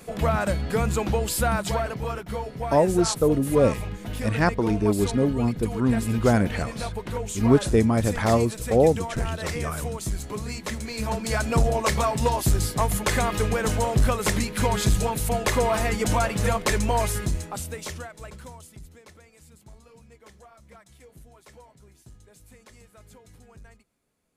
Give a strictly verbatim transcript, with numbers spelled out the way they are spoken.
All was stowed away, and happily there was no want of room in Granite House, in which they might have housed all the treasures of the island. Homie, I know all about losses. I'm from Compton where the wrong colors be cautious. One phone call, I had your body dumped in Marcy. I stay strapped like car seats, been banging since my little nigga Rob got killed for his Barclays. That's ten years I told Pooh in ninety